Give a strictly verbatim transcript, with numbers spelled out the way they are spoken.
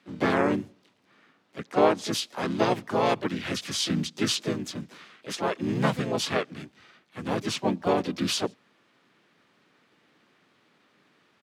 and barren. That God's just, I love God, but he has just seems distant, and it's like nothing was happening. And I just want God to do something.